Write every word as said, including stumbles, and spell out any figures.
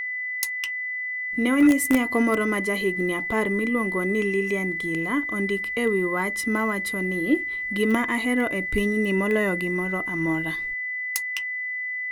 Ne onyis nyako moro ma jahigini apar miluongo ni Lilian Giller ondik e wi wach ma wacho ni, "Gima ahero e pinyni moloyo gimoro amora".